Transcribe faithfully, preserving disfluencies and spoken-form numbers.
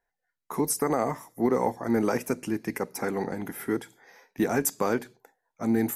Kurz danach wurde auch eine Leichtathletik-Abteilung eingeführt, die alsbald an den